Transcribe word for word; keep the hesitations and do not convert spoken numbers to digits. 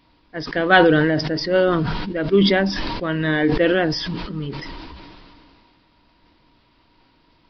excavar durant l'estació de pluges quan el terra és humit.